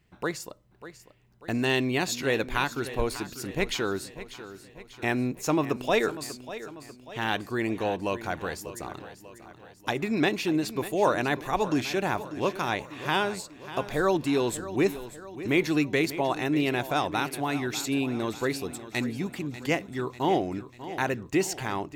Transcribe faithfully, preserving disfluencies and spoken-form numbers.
bracelet. bracelet. And then yesterday, the Packers posted some pictures, and some of the players had green and gold Lokai bracelets on. I didn't mention this before, and I probably should have. Lokai has apparel deals with Major League Baseball and the N F L. That's why you're seeing those bracelets. And you can get your own at a discount